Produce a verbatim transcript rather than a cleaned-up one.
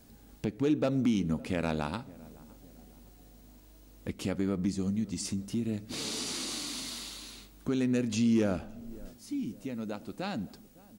per quel bambino che era là e che aveva bisogno di sentire quell'energia. Sì, ti hanno dato tanto,